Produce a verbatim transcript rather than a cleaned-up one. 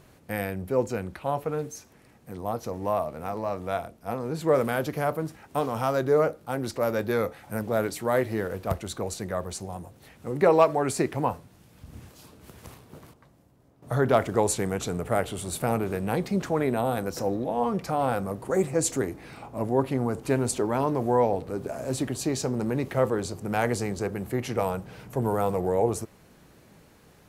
and builds in confidence and lots of love, and I love that. I don't know, this is where the magic happens. I don't know how they do it. I'm just glad they do it, and I'm glad it's right here at Doctors Goldstein Garber Salama. And we've got a lot more to see. Come on. I heard Doctor Goldstein mention the practice was founded in nineteen twenty-nine. That's a long time, a great history of working with dentists around the world. As you can see, some of the many covers of the magazines they've been featured on from around the world.